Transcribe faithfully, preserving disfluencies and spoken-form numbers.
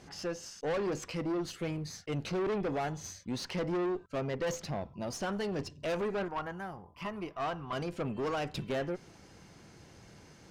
access all your scheduled streams, including the ones you schedule from your desktop. Now something which everyone wanna know, can we earn money from Go Live Together?